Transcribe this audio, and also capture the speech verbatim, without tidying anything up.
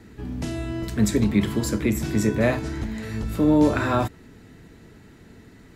And it's really beautiful, so please visit there for our